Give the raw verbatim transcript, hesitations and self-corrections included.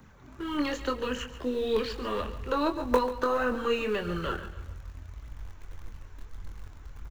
Мне с тобой скучно. Давай поболтаем именно.